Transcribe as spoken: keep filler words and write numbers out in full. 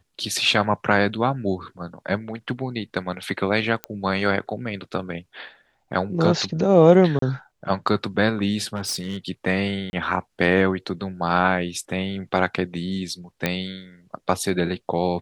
que se chama Praia do Amor, mano. É muito bonita, mano. Fica lá em Jacumã e eu recomendo também. É um Nossa, canto, que da hora, mano. é um canto belíssimo, assim, que tem rapel e tudo mais, tem paraquedismo, tem passeio de helicóptero.